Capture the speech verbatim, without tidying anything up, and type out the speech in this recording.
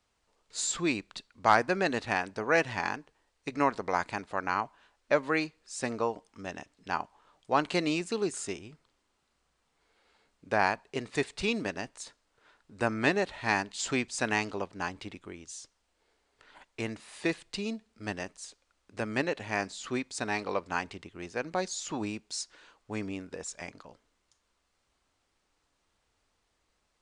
swept by the minute hand, the red hand, ignore the black hand for now, every single minute. Now, one can easily see that in fifteen minutes, the minute hand sweeps an angle of ninety degrees. In fifteen minutes, the minute hand sweeps an angle of ninety degrees. And by sweeps, we mean this angle.